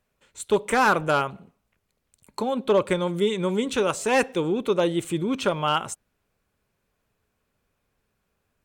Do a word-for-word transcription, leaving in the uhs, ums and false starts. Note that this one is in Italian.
Stoccarda contro che non, vi, non vince da sette, ho voluto dargli fiducia ma